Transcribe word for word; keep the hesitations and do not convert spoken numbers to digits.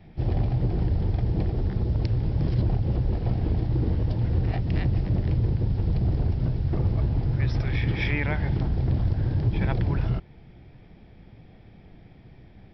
Questo gira che fa, c'è la pula.